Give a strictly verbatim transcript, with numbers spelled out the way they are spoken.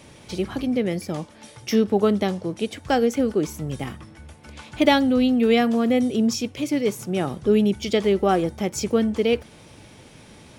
사실이 확인되면서 주 보건당국이 촉각을 세우고 있습니다. 해당 노인 요양원은 임시 폐쇄됐으며 노인 입주자들과 여타 직원들의